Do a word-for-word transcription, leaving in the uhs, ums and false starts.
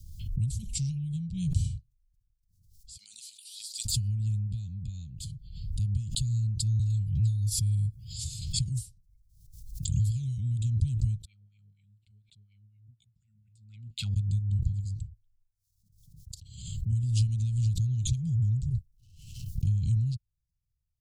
Mais une fois que tu gères le gameplay, pff, c'est magnifique. Cette tyrolienne, bam, bam, ta bécane, non, c'est, c'est ouf. En vrai, le, le gameplay peut être, peut être beaucoup plus dynamique qu'un Red Dead deux, par exemple. Walid, jamais de la vie, j'attends, non, clairement, moi non plus. Euh, et moi,